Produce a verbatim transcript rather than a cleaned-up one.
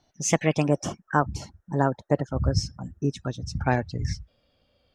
Separating it out allowed better focus on each budget's priorities.